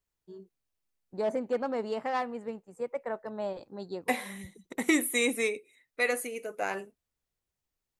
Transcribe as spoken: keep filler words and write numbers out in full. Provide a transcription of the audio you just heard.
Y yo sintiéndome vieja a mis veintisiete, creo que me, me llegó. Sí, sí, pero sí, total.